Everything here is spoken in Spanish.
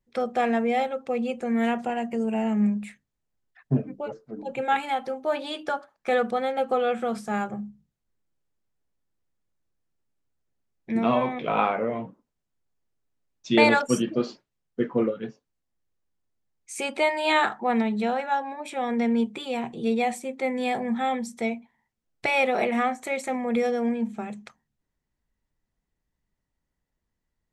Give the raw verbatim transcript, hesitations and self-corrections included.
Total, la vida de los pollitos no era para que durara mucho. Un po- Porque imagínate un pollito que lo ponen de color rosado. No, No, claro. Sí, pero esos sí, pollitos de colores. sí tenía, bueno, yo iba mucho donde mi tía y ella sí tenía un hámster, pero el hámster se murió de un infarto.